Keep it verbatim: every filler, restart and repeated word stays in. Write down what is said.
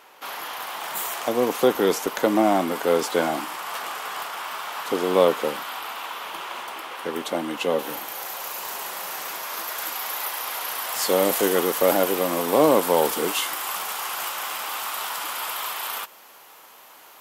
That little flicker is the command that goes down to the loco every time you jog it. So I figured if I have it on a lower voltage,